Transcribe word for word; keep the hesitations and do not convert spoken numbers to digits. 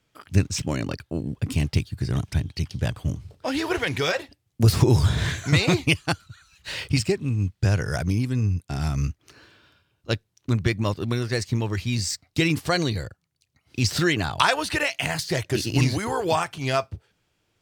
this morning. I'm like, oh, I can't take you because I don't have time to take you back home. Oh, he would have been good. With who? Me? Yeah. He's getting better. I mean, even um, like when Big Mouth, when those guys came over, he's getting friendlier. He's three now. I was going to ask that because when we were walking up